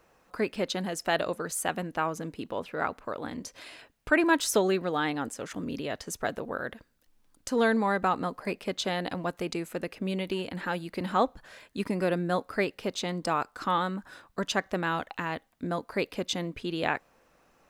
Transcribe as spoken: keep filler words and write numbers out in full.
Crate Kitchen has fed over seven thousand people throughout Portland, pretty much solely relying on social media to spread the word. To learn more about Milk Crate Kitchen and what they do for the community and how you can help, you can go to milk crate kitchen dot com or check them out at milk crate kitchen p d x.